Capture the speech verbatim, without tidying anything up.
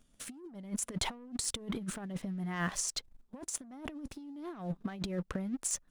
A few minutes the toad stood in front of him and asked, "What's the matter with you now, my dear Prince?"